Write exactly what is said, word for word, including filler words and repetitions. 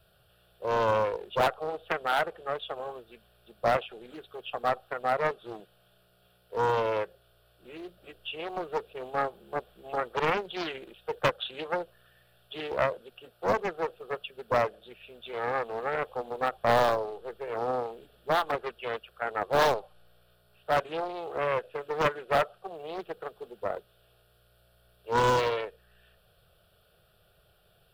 é, já com um cenário que nós chamamos de, de baixo risco, chamado cenário azul. É, e, e tínhamos assim, uma, uma, uma grande expectativa de, de que todas essas atividades de fim de ano, né, como o Natal, o Réveillon, lá mais adiante o Carnaval, estariam é, sendo realizados com muita tranquilidade. É,